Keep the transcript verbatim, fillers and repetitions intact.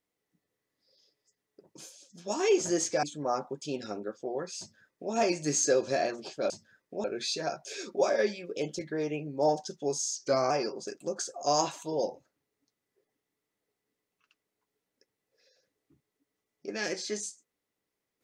Why is this guy from Aqua Teen Hunger Force? Why is this so badly photoshopped? What a shot. Why are you integrating multiple styles? It looks awful. You know, it's just...